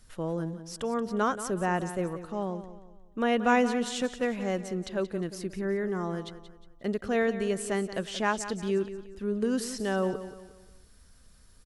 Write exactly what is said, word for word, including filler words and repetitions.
Fallen, storms not so bad as they were called. My advisors shook their heads in token of superior knowledge and declared the ascent of Shasta Butte through loose snow